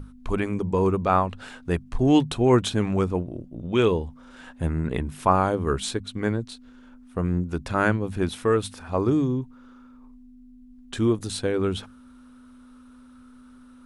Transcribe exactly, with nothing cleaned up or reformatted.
Putting the boat about, they pulled towards him with a will, and in five or six minutes from the time of his first halloo, two of the sailors